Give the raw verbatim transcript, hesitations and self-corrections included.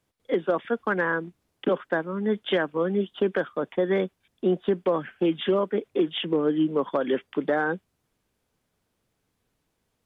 اضافه کنم دختران جوانی که به خاطر اینکه با حجاب اجباری مخالف بودن